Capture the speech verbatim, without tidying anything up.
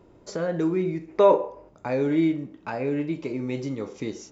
sia the way you talk I already I already can imagine your face